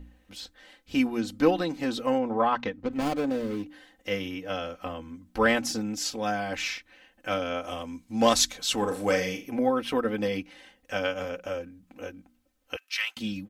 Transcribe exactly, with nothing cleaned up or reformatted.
he was building his own rocket, but not in a a uh, um, Branson slash uh, um, Musk sort of way, more sort of in a, uh, a, a, a janky